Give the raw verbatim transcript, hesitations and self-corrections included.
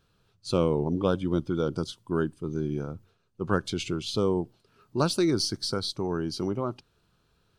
So I'm glad you went through that. That's great for the uh, the practitioners. So last thing is success stories, and we don't have to